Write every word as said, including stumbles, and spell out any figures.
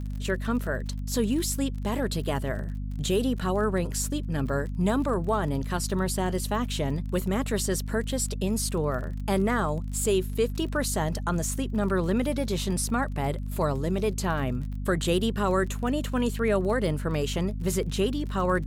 your comfort, so you sleep better together. J D Power ranks Sleep Number number one in customer satisfaction with mattresses purchased in-store. And now, save fifty percent on the Sleep Number Limited Edition Smart Bed for a limited time. For J D Power twenty twenty-three award information, visit j d power